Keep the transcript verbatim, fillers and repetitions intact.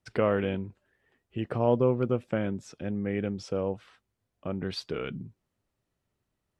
garden, he called over the fence and made himself understood.